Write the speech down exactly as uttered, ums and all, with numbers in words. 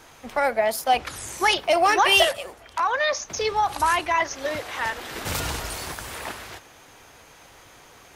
in progress. Like, wait, it won't be. A, I want to see what my guy's loot had.